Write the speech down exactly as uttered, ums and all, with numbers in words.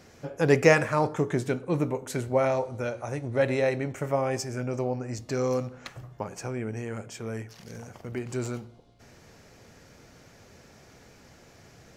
And again, Hal Cook has done other books as well. That I think Ready, Aim, Improvise is another one that he's done. Might tell you in here actually. Yeah, maybe it doesn't.